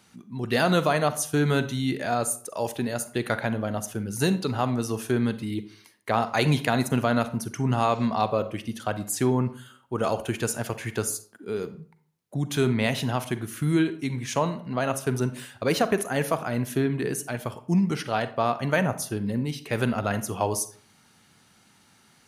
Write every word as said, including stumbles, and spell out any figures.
moderne Weihnachtsfilme, die erst auf den ersten Blick gar keine Weihnachtsfilme sind. Dann haben wir so Filme, die gar, eigentlich gar nichts mit Weihnachten zu tun haben, aber durch die Tradition oder auch durch das einfach durch das äh, gute, märchenhafte Gefühl irgendwie schon ein Weihnachtsfilm sind. Aber ich habe jetzt einfach einen Film, der ist einfach unbestreitbar ein Weihnachtsfilm, nämlich Kevin allein zu Haus.